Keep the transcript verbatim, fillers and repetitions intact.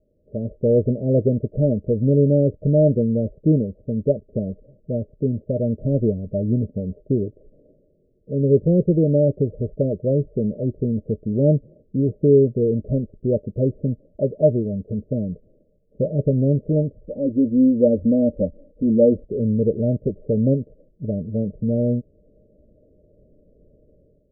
Plus there is an elegant account of millionaires commanding their schooners from deck chairs while spoon-fed on caviar by uniformed stewards. In the report of the America's Historic Race in eighteen fifty-one, you will feel the intense preoccupation of everyone concerned. For utter nonchalance, I give you Res Marta, who loafed in mid-Atlantic for months without once knowing